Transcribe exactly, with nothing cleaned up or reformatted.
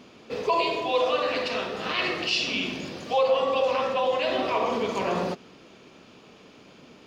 گفت این قرآن حکم هر کی قرآن گفت هم با اونه من قبول میکنم.